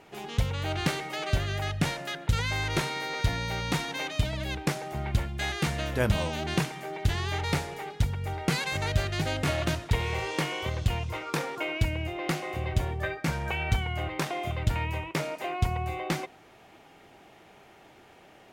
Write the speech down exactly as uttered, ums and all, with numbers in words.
Demo.